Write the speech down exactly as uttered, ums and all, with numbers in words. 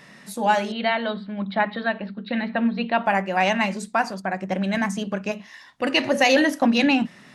persuadir a los muchachos a que escuchen esta música para que vayan a esos pasos, para que terminen así, porque, porque pues a ellos les conviene.